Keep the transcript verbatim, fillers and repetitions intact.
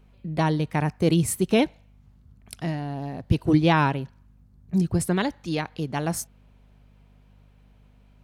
dalle caratteristiche eh, peculiari di questa malattia e dalla storia